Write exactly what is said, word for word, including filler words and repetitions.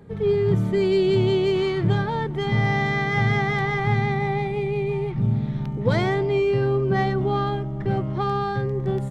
You see the day when you may walk upon the